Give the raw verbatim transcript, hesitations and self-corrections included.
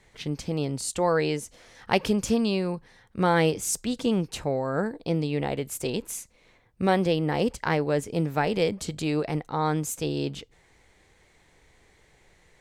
Argentinian stories. I continue my speaking tour in the United States. Monday night, I was invited to do an on-stage